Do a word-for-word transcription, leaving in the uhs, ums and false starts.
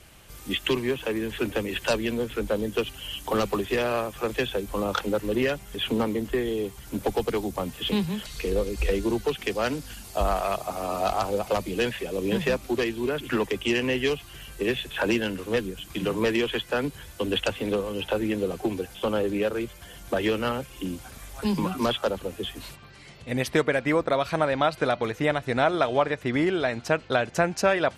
disturbios, ha habido enfrentamientos, está habiendo enfrentamientos con la policía francesa y con la gendarmería. Es un ambiente un poco preocupante, ¿sí? Uh-huh. que, que hay grupos que van a, a, a la violencia, a la violencia uh-huh. pura y dura. Lo que quieren ellos es salir en los medios, y los medios están donde está haciendo, donde está viviendo la cumbre, zona de Biarritz, Bayona y uh-huh. Máscara francesa. En este operativo trabajan además de la Policía Nacional, la Guardia Civil, la, Enchar- la Ertzaintza y la